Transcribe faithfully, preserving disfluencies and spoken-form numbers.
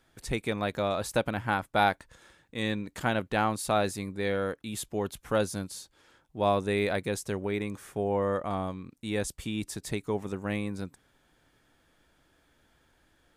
taken like a, a step and a half back in kind of downsizing their esports presence while they, I guess they're waiting for um, E S P to take over the reins. And